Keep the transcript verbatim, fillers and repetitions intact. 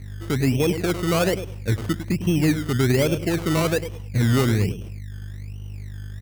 for the one portion of it, and sixty-two links for the other portion of it, and one link.